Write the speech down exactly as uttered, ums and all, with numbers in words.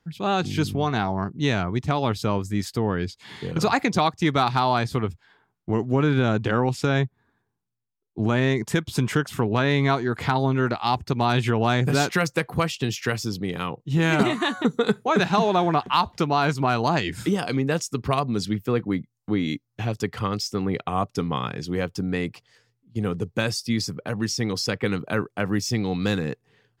Well, it's just one hour. Yeah, we tell ourselves these stories. Yeah. And so I can talk to you about how I sort of, what, what did uh, Daryl say? Laying tips and tricks for laying out your calendar to optimize your life. That, that stress, that question stresses me out. Yeah. Why the hell would I want to optimize my life? Yeah, I mean, that's the problem is we feel like we we have to constantly optimize. We have to make, you know, the best use of every single second of every single minute.